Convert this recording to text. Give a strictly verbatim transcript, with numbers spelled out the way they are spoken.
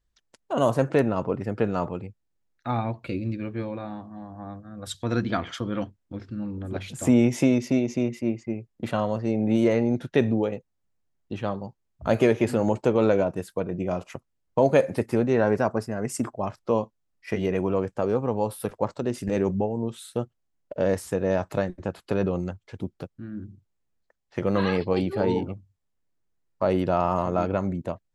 No, no, sempre il Napoli, sempre il Napoli. Ah, ok, quindi proprio la, la squadra di calcio però, oltre- non la città. Sì, sì, sì, sì, sì, sì, diciamo, sì, in, in tutte e due, diciamo, anche perché sono Mm. molto collegate le squadre di calcio. Comunque, se ti devo dire la verità, poi se ne avessi il quarto, scegliere quello che ti avevo proposto, il quarto desiderio bonus, eh, essere attraente a tutte le donne, cioè tutte. Mm. Secondo me poi fai, fai la, la gran vita.